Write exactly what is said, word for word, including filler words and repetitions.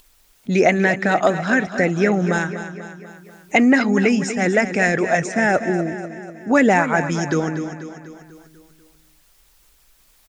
لأنك أظهرت اليوم أنه ليس لك رؤساء ولا عبيد.